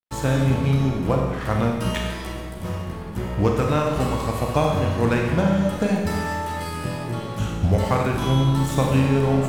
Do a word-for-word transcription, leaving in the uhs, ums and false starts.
لسانه والحنان، وتناغم خفقات حليماته، محرك صغير